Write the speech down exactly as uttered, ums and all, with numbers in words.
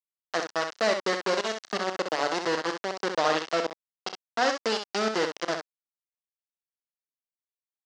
And that's right, they're getting in tune with the body, they're listening to the body, and because they do this,